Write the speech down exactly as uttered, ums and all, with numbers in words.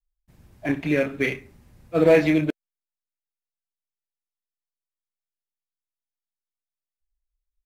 and clear way. Otherwise, you will be